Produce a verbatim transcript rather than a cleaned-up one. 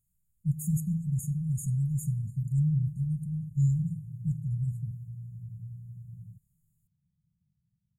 Existen reservas nacionales en el Jardín Botánico de Oro y Torrija.